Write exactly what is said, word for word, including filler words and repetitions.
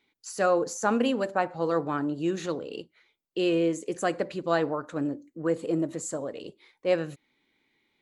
So somebody with bipolar one usually is, it's like the people I worked with, with in the facility. They have a